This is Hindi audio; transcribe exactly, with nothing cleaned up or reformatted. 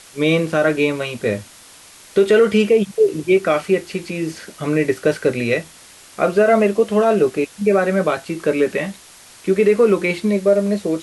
मेन सारा गेम वहीं पे है। तो चलो ठीक है, ये ये काफ़ी अच्छी चीज़ हमने डिस्कस कर ली है। अब ज़रा मेरे को थोड़ा लोकेशन के बारे में बातचीत कर लेते हैं, क्योंकि देखो लोकेशन एक बार हमने सोच